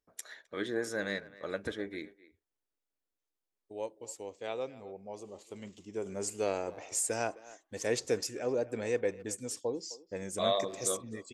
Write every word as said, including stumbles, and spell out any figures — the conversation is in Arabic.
مفيش زي زمان، ولا انت شايف ايه؟ هو بص، هو فعلا هو معظم الافلام الجديده اللي نازله بحسها ما فيهاش تمثيل قوي قد ما هي بقت بيزنس خالص. يعني زمان اه كنت تحس ان بالظبط.